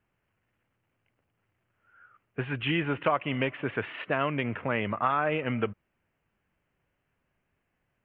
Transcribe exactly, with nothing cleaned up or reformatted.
This is Jesus talking, makes this astounding claim. I am the